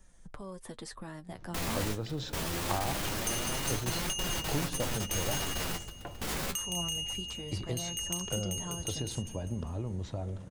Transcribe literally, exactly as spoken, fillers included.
Poets have described that God. Also das ist Art, das ist Kunst auf dem Teller. Form and features by their exalted intelligence. Das ist zum zweiten Mal und muss sagen,